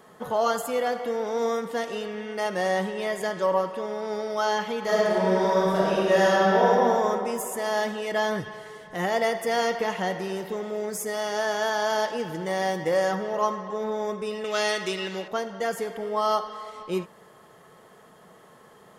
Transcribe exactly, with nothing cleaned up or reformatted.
خاسرة فإنما هي زجرة واحدة فإذا هم بالساهرة هل أتاك حديث موسى إذ ناداه ربه بالوادي المقدس طوى